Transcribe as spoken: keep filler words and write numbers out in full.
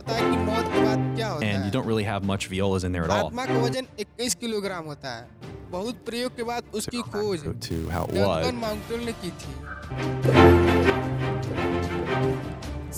And you don't really have much violas in there at all. Go to how it was.